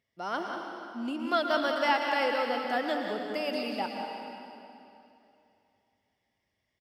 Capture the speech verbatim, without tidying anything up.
ವಾ, ನಿಮ್ಮ ಮಗ ಮದ್ವೆ ಆಗ್ತಾ ಇರೋದಂತ ನಂಗೆ ಗೊತ್ತೇ ಇರಲಿಲ್ಲ.